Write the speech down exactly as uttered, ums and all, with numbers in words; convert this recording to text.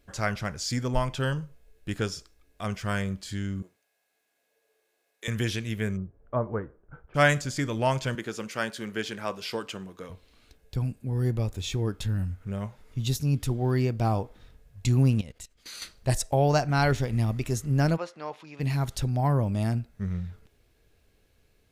time trying to see the long term because I'm trying to envision even um, wait trying to see the long term because I'm trying to envision how the short term will go. Don't worry about the short term. No, you just need to worry about doing it. That's all that matters right now, because none of us know if we even have tomorrow, man. Mm-hmm.